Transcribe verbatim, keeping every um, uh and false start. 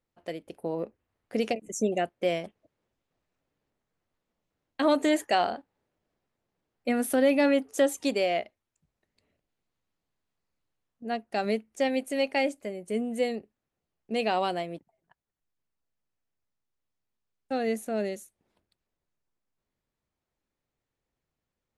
ったりってこう、繰り返すシーンがあって、あ、本当ですか？でもそれがめっちゃ好きで、なんかめっちゃ見つめ返してね、全然目が合わないみたい。そうです、そうです。